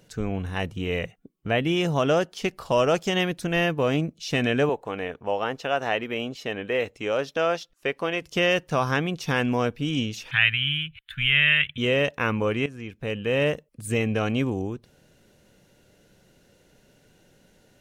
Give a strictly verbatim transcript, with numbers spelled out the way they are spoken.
توی اون هدیه، ولی حالا چه کارا که نمیتونه با این شنله بکنه. واقعا چقدر هری به این شنله احتیاج داشت. فکر کنید که تا همین چند ماه پیش هری توی یه انباری زیر پله زندانی بود